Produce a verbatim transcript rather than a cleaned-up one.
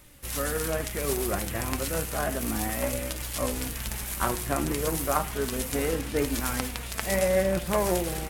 I show right down by the side of my oh, out come the old doctor with his big knife. Asshole.